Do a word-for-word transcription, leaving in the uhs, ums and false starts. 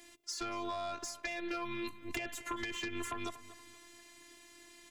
So, uh, Spandom gets permission from the